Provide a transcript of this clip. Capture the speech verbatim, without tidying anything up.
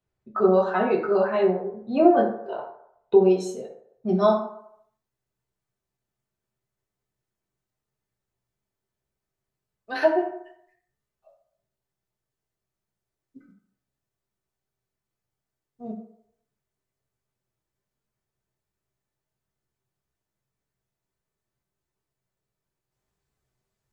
歌韩语歌还有英文的多一些，你呢？嗯。